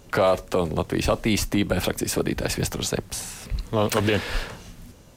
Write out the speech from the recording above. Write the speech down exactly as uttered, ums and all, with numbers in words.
kārta Latvijas attīstībai, frakcijas vadītājs Viesturs Zepes. Labdien!